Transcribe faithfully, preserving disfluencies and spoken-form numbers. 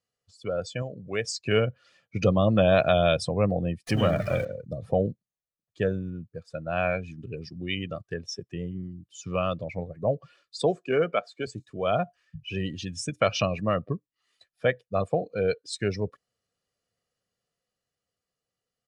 situation où est-ce que je demande à, à, si on veut, à mon invité, ou à, à, dans le fond, quel personnage il voudrait jouer dans tel setting, souvent Donjons Dragons. Sauf que, parce que c'est toi, j'ai, j'ai décidé de faire changement un peu. Fait que, dans le fond, euh, ce que je vais